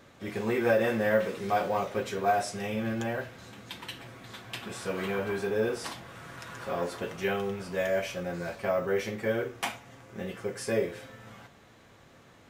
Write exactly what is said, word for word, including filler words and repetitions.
You can leave that in there, but you might want to put your last name in there, just so we know whose it is. So I'll just put Jones dash and then the calibration code, and then you click save.